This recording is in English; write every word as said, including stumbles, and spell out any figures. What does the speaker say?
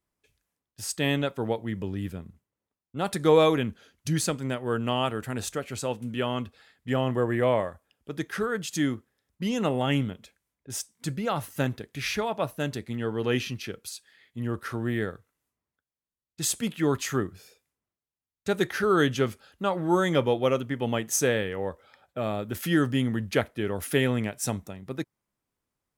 to stand up for what we believe in. Not to go out and do something that we're not or trying to stretch ourselves beyond, beyond where we are, but the courage to be in alignment, to be authentic, to show up authentic in your relationships, in your career, to speak your truth, to have the courage of not worrying about what other people might say or uh, the fear of being rejected or failing at something, but the